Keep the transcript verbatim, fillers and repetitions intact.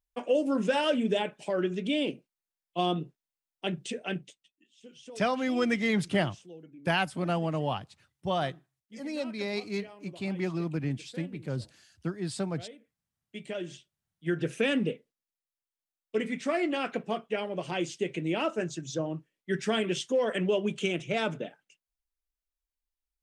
overvalue that part of the game. Um, until, until, so Tell me when the games count. That's when I want to watch. But in the N B A, it, it can be a little bit interesting because there is so much. Right? Because you're defending. But if you try and knock a puck down with a high stick in the offensive zone, you're trying to score. And, well, we can't have that.